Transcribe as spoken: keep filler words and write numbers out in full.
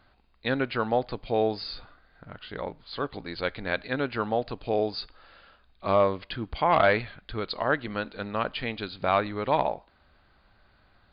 integer multiples, actually I'll circle these, I can add integer multiples of two pi to its argument and not change its value at all.